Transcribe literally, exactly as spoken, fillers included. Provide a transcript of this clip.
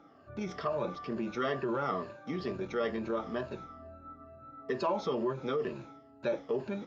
These columns can be dragged around using the drag and drop method. It's also worth noting that open